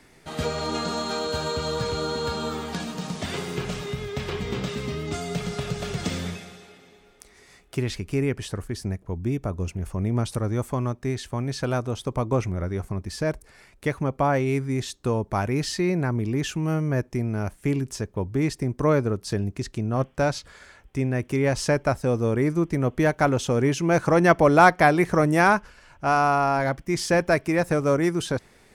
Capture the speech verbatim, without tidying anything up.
Κυρίες και κύριοι, επιστροφή στην εκπομπή Παγκόσμια Φωνή μας στο ραδιόφωνο της Φωνής Ελλάδος, στο Παγκόσμιο Ραδιόφωνο της ΕΡΤ, και έχουμε πάει ήδη στο Παρίσι να μιλήσουμε με την φίλη της εκπομπής, την πρόεδρο της ελληνικής κοινότητας, την κυρία Σέτα Θεοδωρίδου, την οποία καλωσορίζουμε. Χρόνια πολλά, καλή χρονιά. Α, αγαπητή Σέτα, κυρία Θεοδωρίδου,